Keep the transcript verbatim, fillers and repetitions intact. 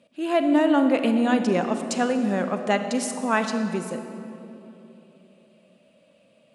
He had no longer any idea of telling her of that disquieting visit.